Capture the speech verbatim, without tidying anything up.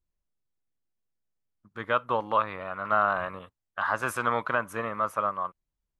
بجد والله، يعني انا يعني حاسس ان ممكن اتزنق مثلا،